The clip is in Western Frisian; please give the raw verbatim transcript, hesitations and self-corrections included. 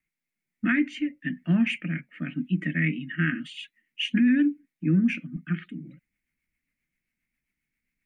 Meitsje in ôfspraak foar in itery yn Haas. Sneon, jonges om acht oere.